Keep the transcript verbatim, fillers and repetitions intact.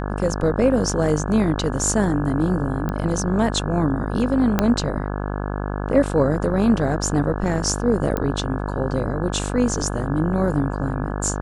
because Barbados lies nearer to the sun than England and is much warmer, even in winter. Therefore, the raindrops never pass through that region of cold air, which freezes them in northern climates.